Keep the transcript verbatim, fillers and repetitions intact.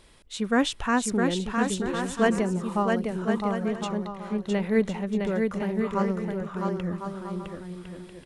She rushed past she me rushed and past me, fled down the hall like a hunted witch, and I heard the heavy door clang hollowly behind her.